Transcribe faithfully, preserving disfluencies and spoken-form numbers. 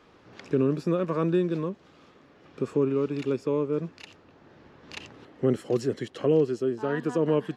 Genau, ein bisschen einfach anlehnen, genau. Bevor die Leute hier gleich sauer werden. Meine Frau sieht natürlich toll aus, jetzt sage ich das auch mal